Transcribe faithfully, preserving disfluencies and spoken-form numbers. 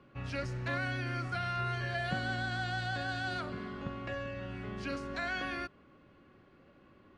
Just as I am, just as